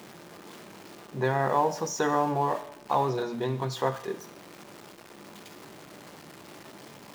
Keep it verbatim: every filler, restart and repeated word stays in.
There are also several more houses being constructed.